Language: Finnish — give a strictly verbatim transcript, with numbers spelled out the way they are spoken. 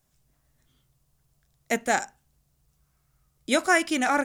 että joka ikinen